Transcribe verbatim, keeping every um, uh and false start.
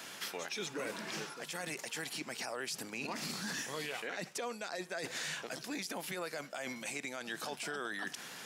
before. It's just red. I try to I try to keep my calories to meat. What? Oh yeah. Sure. I don't. I, I, I please don't feel like I'm I'm hating on your culture or your.